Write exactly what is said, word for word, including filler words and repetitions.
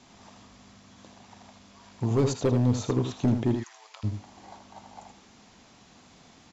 вестерны с русским переводом